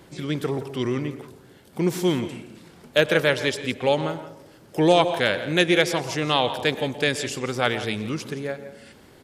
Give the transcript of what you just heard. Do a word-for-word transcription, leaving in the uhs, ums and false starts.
do interlocutor único, que, no fundo, através deste diploma, coloca na Direção Regional, que tem competências sobre as áreas da indústria,